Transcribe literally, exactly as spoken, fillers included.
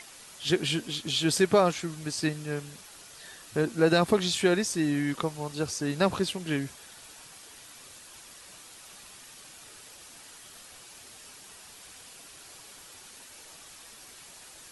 Je, je, je je sais pas, hein, je, mais c'est une. euh, La dernière fois que j'y suis allé, c'est comment dire, c'est une impression que j'ai eue.